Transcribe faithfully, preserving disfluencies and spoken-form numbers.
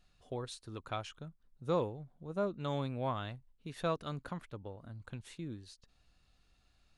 hoarse to Lukashka, though, without knowing why, he felt uncomfortable and confused.